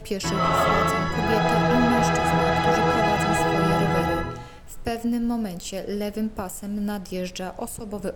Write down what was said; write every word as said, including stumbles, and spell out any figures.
Pieszych wchodzą kobiety i mężczyzna, którzy prowadzą swoje rowery. W pewnym momencie lewym pasem nadjeżdża osobowy